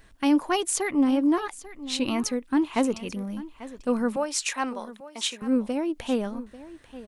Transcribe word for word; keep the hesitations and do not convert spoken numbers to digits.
I am quite certain I have not, she answered unhesitatingly, though her voice trembled and she grew very pale.